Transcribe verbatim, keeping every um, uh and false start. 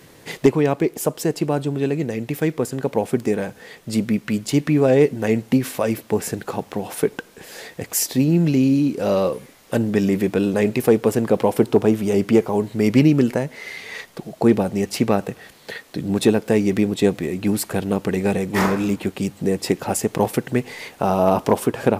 देखो यहाँ पे सबसे अच्छी बात जो मुझे लगी, पचानवे परसेंट का प्रॉफिट दे रहा है जीबीपी, जेपीवाई पचानवे परसेंट का प्रॉफिट, एक्सट्रीमली अनबिलीवेबल। पचानवे परसेंट का प्रॉफिट तो भाई वीआईपी अकाउंट में भी नहीं मिलता है, तो कोई बात नहीं, अच्छी बात है। तो मुझे लगता है ये भी मुझे अब यूज़ करना पड़ेगा रेगुलरली, क्योंकि इतने अच्छे खासे प्रॉफिट में प्रॉफिट अगर आप